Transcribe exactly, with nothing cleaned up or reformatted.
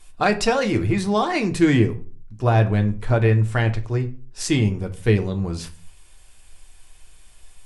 I tell you, he's lying to you, Gladwin cut in frantically, seeing that Phelan was